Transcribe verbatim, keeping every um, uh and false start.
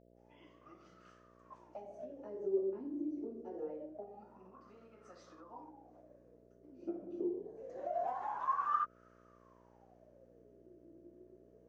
Es geht also einzig und allein um mutwillige Zerstörung? Scheint so.